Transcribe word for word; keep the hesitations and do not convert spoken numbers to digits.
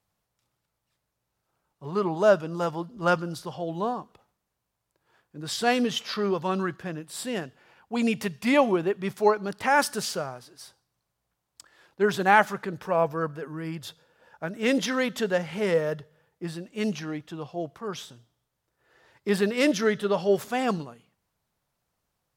A little leaven leavens the whole lump. And the same is true of unrepentant sin. We need to deal with it before it metastasizes. There's an African proverb that reads, an injury to the head is an injury to the whole person, is an injury to the whole family.